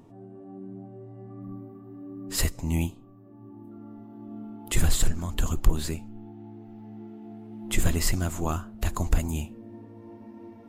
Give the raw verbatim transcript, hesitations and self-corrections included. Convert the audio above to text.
Cette nuit, tu vas seulement te reposer. Tu vas laisser ma voix t'accompagner